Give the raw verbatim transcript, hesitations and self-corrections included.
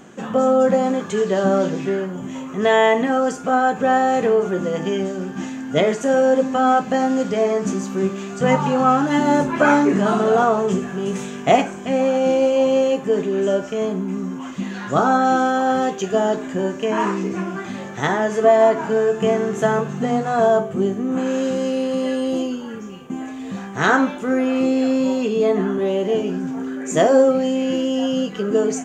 A board and a two dollar bill, and I know a spot right over the hill. There's soda pop and the dance is free, so if you wanna have fun, come along with me. Hey, hey, good looking, what you got cooking? How's about cooking something up with me? I'm free and ready, so we can go